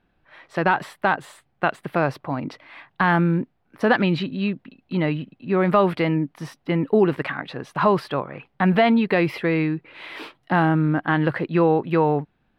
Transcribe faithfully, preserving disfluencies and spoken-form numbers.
So that's that's that's the first point. Um, so that means you, you you know you're involved in in all of the characters, the whole story, and then you go through um, and look at your your